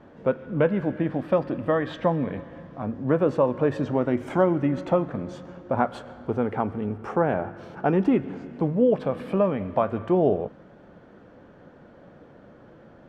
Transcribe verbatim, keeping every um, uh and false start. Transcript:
But medieval people felt it very strongly, and rivers are the places where they throw these tokens, perhaps with an accompanying prayer. And indeed, the water flowing by the door